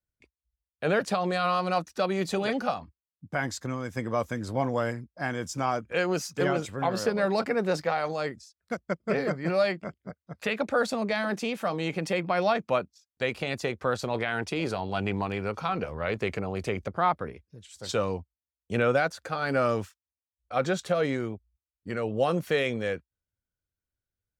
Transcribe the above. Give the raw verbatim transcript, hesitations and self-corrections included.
And they're telling me I don't have enough W two income. Banks can only think about things one way, and it's not. It was. It was. I was sitting there looking at this guy. I'm like, dude, you're like, take a personal guarantee from me. You can take my life, but they can't take personal guarantees on lending money to a condo, right? They can only take the property. Interesting. So, you know, that's kind of. I'll just tell you, you know, one thing that